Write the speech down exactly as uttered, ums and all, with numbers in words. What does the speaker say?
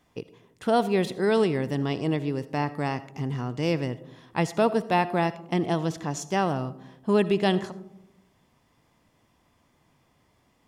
Twelve years earlier than my interview with Bachrach and Hal David, I spoke with Bachrach and Elvis Costello, who had begun